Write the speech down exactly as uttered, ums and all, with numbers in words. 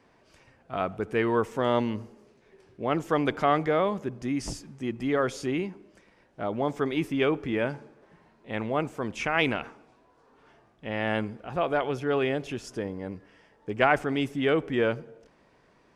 Uh, but they were from, one from the Congo, the, D, the D R C, uh, one from Ethiopia, and one from China. And I thought that was really interesting. And the guy from Ethiopia